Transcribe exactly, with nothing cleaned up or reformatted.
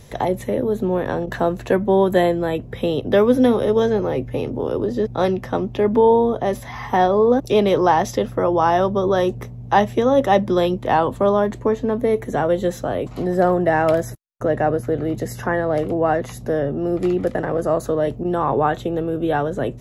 I'd say it was more uncomfortable than like pain. There was no, it wasn't like painful. It was just uncomfortable as hell, and it lasted for a while, but like I feel like I blanked out for a large portion of it because I was just like zoned out as f like I was literally just trying to like watch the movie, but then I was also like not watching the movie. I was like